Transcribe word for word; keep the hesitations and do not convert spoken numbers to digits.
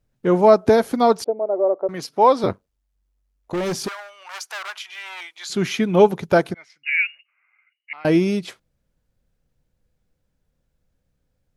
Eu vou até final de semana agora com a minha esposa conhecer um restaurante de, de sushi novo que tá aqui na cidade. Aí, tipo,